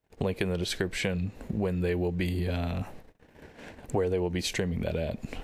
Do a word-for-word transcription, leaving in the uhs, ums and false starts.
link in the description when they will be, uh, where they will be streaming that at.